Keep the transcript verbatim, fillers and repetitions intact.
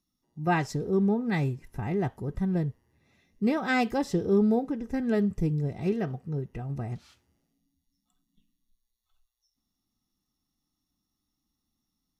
Và sự ưa muốn này phải là của Thánh Linh. Nếu ai có sự ưa muốn của Đức Thánh Linh thì người ấy là một người trọn vẹn.